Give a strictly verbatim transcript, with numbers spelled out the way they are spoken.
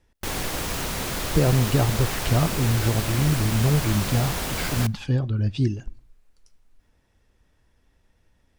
Perngardovka est aujourd'hui le nom d'une gare de chemin de fer de la ville.